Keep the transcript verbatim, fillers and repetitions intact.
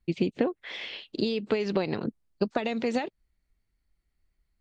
visito. Y pues bueno, para empezar,